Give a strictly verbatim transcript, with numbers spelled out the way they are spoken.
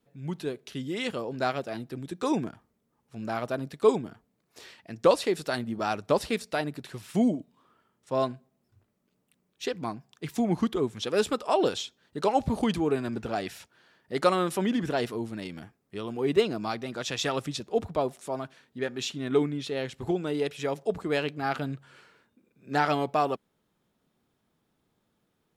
moeten creëren om daar uiteindelijk te moeten komen. Of om daar uiteindelijk te komen. En dat geeft uiteindelijk die waarde. Dat geeft uiteindelijk het gevoel van... Shit man, ik voel me goed over mezelf. Dat is met alles. Je kan opgegroeid worden in een bedrijf. Je kan een familiebedrijf overnemen. Hele mooie dingen. Maar ik denk als jij zelf iets hebt opgebouwd van... Je bent misschien in loondienst ergens begonnen. Je hebt jezelf opgewerkt naar een, naar een bepaalde...